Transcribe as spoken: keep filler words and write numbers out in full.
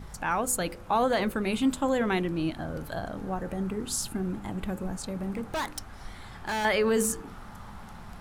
spouse. Like, all of that information totally reminded me of uh, waterbenders from Avatar: The Last Airbender. But uh, it was